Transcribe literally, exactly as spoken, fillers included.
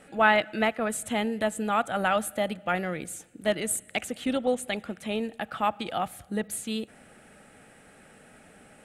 why macOS ten does not allow static binaries. That is, executables that contain a copy of libc